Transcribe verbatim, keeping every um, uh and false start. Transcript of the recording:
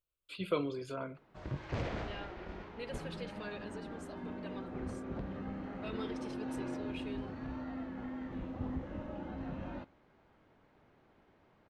FIFA, muss ich sagen. Ja, nee, das verstehe ich voll. Also ich muss es auch mal wieder machen. Das war immer richtig witzig, so schön